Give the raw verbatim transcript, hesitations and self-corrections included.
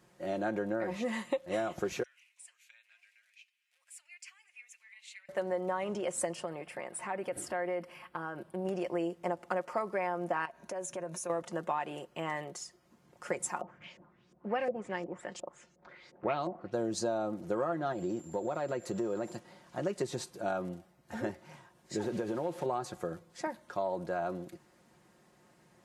And undernourished. Yeah, for sure. So we were telling the viewers that we were going to share with them the ninety essential nutrients, how to get started um, immediately in a, on a program that does get absorbed in the body and creates health. What are these ninety essentials? Well, there's um, there are ninety, but what I'd like to do, I'd like to, I'd like to just, um, there's, a, there's an old philosopher sure. called um,